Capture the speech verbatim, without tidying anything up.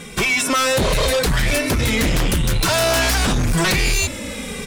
He's my everything.